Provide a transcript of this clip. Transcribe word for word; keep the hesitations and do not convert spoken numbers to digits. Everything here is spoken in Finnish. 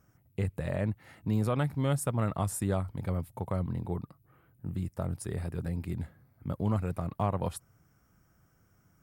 eteen. Niin se on ehkä myös semmoinen asia, mikä me koko ajan niin kuin viittaa nyt siihen, että jotenkin me unohdetaan arvostaa